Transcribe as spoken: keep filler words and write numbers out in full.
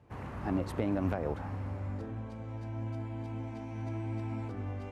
and it's being unveiled.